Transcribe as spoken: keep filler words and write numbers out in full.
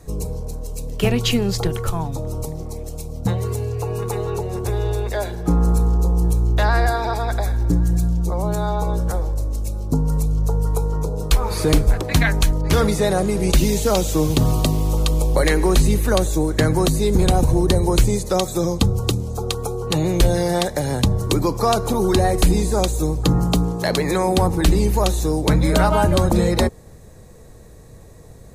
get a tunes dot com. No me say na me be Jesus so, but then go see floss so, then go see miracle, then go see stuff so. Mm, yeah, yeah. We go cut through like scissors so, that be no one believe us so. When the rabbi know they.